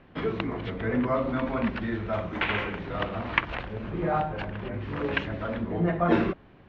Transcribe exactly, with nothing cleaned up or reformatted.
Eu quero ir embora comer um pão de queijo da fruta de casa, não? É pirata, né? É